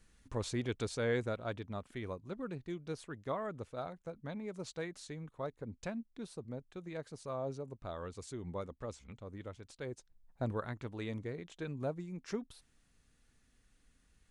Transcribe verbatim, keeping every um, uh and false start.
proceeded to say that I did not feel at liberty to disregard the fact that many of the states seemed quite content to submit to the exercise of the powers assumed by the President of the United States and were actively engaged in levying troops